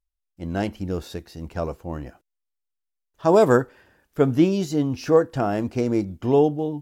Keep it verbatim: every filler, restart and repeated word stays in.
in nineteen oh six in California. However, from these in short time came a global